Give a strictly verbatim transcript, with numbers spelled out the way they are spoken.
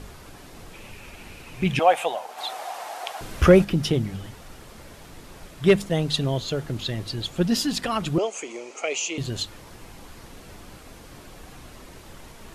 Be joyful always. Pray continually. Give thanks in all circumstances, for this is God's will for you in Christ Jesus.